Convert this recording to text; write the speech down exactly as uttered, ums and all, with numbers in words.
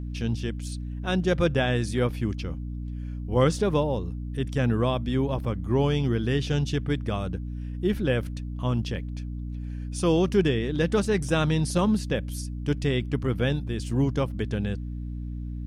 relationships and jeopardize your future. Worst of all, it can rob you of a growing relationship with God if left unchecked. So today, let us examine some steps to take to prevent this root of bitterness.